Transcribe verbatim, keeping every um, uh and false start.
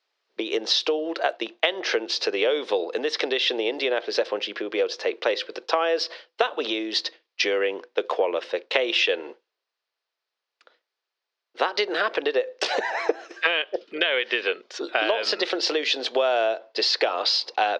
be installed at the entrance to the oval. In this condition, the Indianapolis F one G P will be able to take place with the tyres that were used during the qualification. That didn't happen, did it? uh, no, it didn't. Um, Lots of different solutions were discussed. Uh,